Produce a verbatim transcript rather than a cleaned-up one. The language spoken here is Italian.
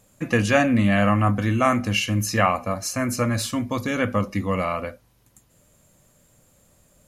Jenny era una brillante scienziata senza nessun potere particolare.